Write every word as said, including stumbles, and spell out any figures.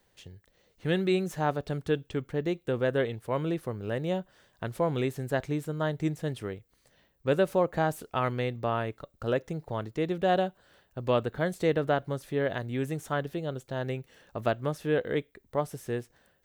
Human beings have attempted to predict the weather informally for millennia and formally since at least the nineteenth century. Weather forecasts are made by co- collecting quantitative data about the current state of the atmosphere and using scientific understanding of atmospheric processes